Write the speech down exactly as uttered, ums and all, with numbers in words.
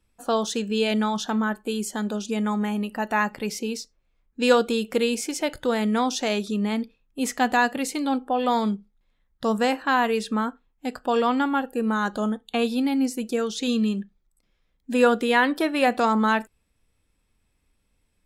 καθώς οι διενός αμαρτήσαντος γενομένοι κατάκρισης, διότι η κρίση εκ του ενός έγινεν εις κατάκριση των πολλών. Το δε χάρισμα εκ πολλών αμαρτημάτων έγινεν εις δικαιοσύνην. Διότι αν και δια το αμάρτημα